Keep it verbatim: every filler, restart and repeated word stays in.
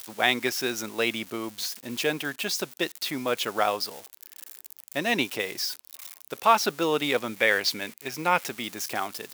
The Wanguses and lady boobs engender just a bit too much arousal. In any case, the possibility of embarrassment is not to be discounted.